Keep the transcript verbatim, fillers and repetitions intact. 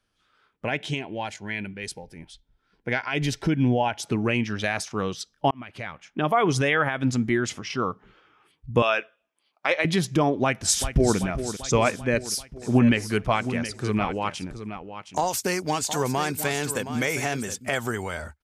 But I can't watch random baseball teams. Like, I, I just couldn't watch the Rangers-Astros on my couch. Now, if I was there having some beers, for sure. But I, I just don't like the sport like the enough. Sport, so like I, that's like it wouldn't make a good podcast because I'm not watching it. Allstate wants to remind fans that mayhem is everywhere.